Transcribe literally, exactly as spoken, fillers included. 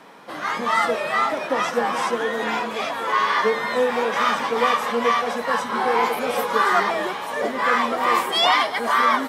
pour cette quatorzième cérémonie de hommage à Music Awards. Ne me crachez pas s'il vous plaît, avec la sortie.